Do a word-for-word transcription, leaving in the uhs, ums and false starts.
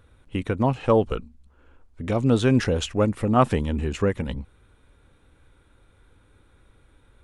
He could not help it. The governor's interest went for nothing in his reckoning.